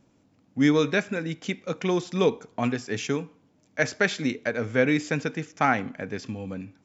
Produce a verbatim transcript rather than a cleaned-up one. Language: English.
We will definitely keep a close look on this issue, especially at a very sensitive time at this moment.